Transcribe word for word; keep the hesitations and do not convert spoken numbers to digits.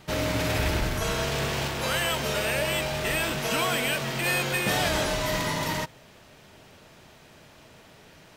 Rampage is doing it in the air.